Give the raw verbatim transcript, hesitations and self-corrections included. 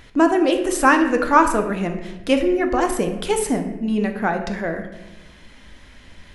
"Mother, make the sign of the cross over him. Give him your blessing. Kiss him," Nina cried to her.